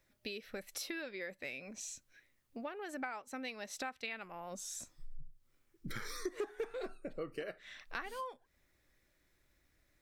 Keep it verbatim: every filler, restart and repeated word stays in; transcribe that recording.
beef with two of your things. One was about something with stuffed animals. Okay. I don't...